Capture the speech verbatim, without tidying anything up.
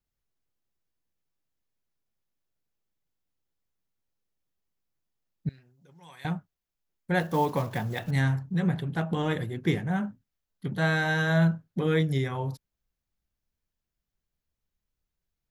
Ừ, đúng rồi á. Với lại tôi còn cảm nhận nha, nếu mà chúng ta bơi ở dưới biển á, chúng ta bơi nhiều